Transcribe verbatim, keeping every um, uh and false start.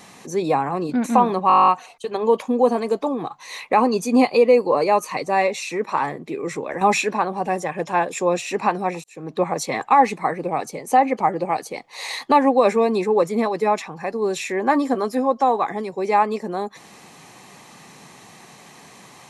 子一样，然后你放的话、嗯嗯、就能够通过它那个洞嘛。然后你今天 A 类股要采摘十盘，比如说，然后十盘的话，他假设他说十盘的话是什么多少钱，二十盘是多少钱，三十盘是多少钱。那如果说你说我今天我就要敞开肚子吃，那你可能最后到晚上你回家，你可能